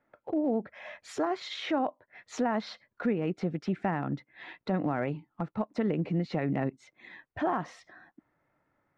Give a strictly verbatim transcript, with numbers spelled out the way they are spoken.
org slash shop slash creativity found. Don't worry, I've popped a link in the show notes. Plus,